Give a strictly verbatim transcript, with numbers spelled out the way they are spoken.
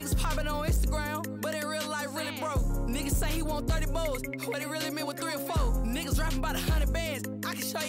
Niggas popping on Instagram, but in real life really broke. Niggas say he want thirty bows, what he really mean with three or four. Niggas rapping about a hundred bands, I can show you